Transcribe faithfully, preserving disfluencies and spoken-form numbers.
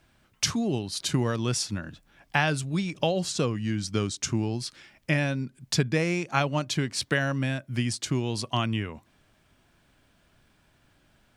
tools to our listeners as we also use those tools. And today I want to experiment these tools on you.